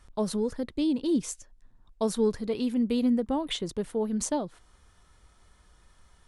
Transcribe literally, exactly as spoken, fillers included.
Oswald had been east. Oswald had even been in the Berkshires before himself.